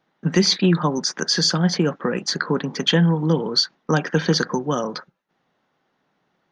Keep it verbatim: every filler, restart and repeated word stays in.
This view holds that society operates according to general laws, like the physical world.